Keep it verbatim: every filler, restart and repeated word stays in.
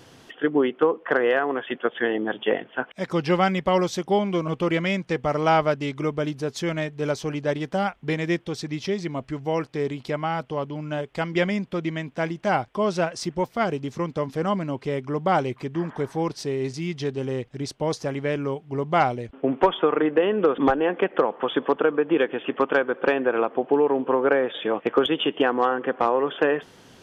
distribuito crea una situazione di emergenza. Ecco, Giovanni Paolo secondo notoriamente parlava di globalizzazione della solidarietà, Benedetto sedicesimo ha più volte richiamato ad un cambiamento di mentalità. Cosa si può fare di fronte a un fenomeno che è globale e che dunque forse esige delle risposte a livello globale? Un po' sorridendo, ma neanche troppo, si potrebbe dire che si potrebbe prendere la Populorum Progressio, e così citiamo anche Paolo sesto,